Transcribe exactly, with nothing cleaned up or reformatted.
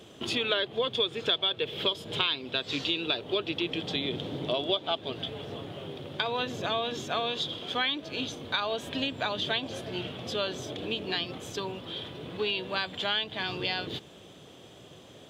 You like, what was it about the first time that you didn't like? What did he do to you, or what happened? I was, I was, I was trying to eat. I was sleep. I was trying to sleep. It was midnight, so we, we have drank and we have